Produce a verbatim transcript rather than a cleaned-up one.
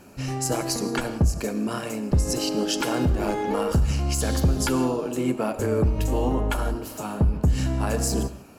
Sagst du ganz gemein, dass ich nur Standard mach? Ich sag's mal so, lieber irgendwo anfangen als nur